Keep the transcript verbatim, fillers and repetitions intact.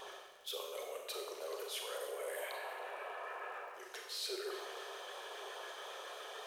so no one took notice right away. You consider